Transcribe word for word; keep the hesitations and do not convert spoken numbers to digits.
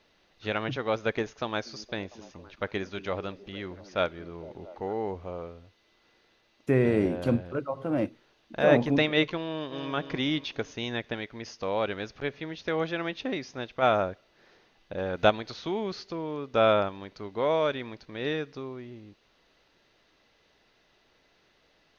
Geralmente eu gosto daqueles que são mais suspense, assim, tipo aqueles do Jordan Peele, sabe? Do o Corra. Sei, que é muito legal também. É, Então, que com... tem meio que um- uma crítica, assim, né? Que tem meio que uma história mesmo, porque filme de terror geralmente é isso, né? Tipo, ah, é, dá muito susto, dá muito gore, muito medo e.